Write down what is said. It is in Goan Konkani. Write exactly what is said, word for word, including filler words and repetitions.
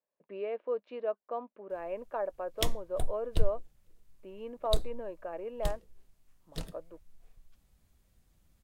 पी एफ ओची रक्कम पुरायेन काडपाचो म्हजो अर्ज तीन फावटीं न्हयकारिल्ल्यान म्हाका दुख्ख